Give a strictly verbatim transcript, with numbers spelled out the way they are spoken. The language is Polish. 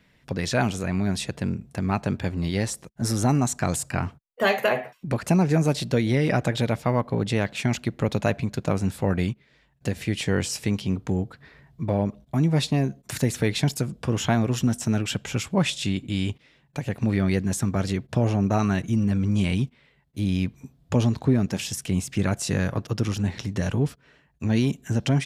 podejrzewam, że zajmując się tym tematem pewnie jest Zuzanna Skalska. Tak, tak. Bo chcę nawiązać do jej, a także Rafała Kołodzieja książki Prototyping dwa tysiące czterdzieści, The Futures Thinking Book, bo oni właśnie w tej swojej książce poruszają różne scenariusze przyszłości i tak jak mówią, jedne są bardziej pożądane, inne mniej i porządkują te wszystkie inspiracje od, od różnych liderów. No i zacząłem się